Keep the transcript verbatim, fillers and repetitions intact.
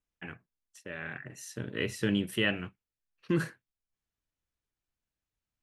Bueno, o sea, es, es un infierno.